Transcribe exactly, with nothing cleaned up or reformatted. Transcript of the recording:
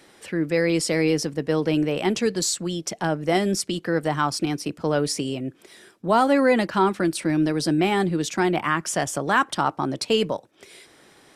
through various areas of the building. They entered the suite of then Speaker of the House, Nancy Pelosi. And while they were in a conference room, there was a man who was trying to access a laptop on the table.